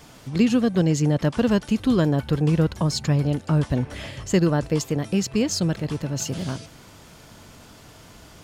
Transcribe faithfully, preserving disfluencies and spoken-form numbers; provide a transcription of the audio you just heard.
Ближува до незината прва титула на турнирот Australian Open. Следуваат вести на Ес Би Ес со Маргарита Василева.